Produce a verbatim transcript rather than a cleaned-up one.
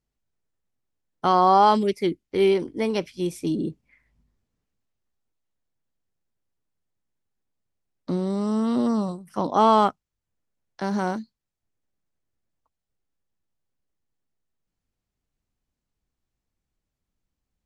อ๋อมือถือเออเล่นกับพีซีอืมของอ้ออ่าฮะ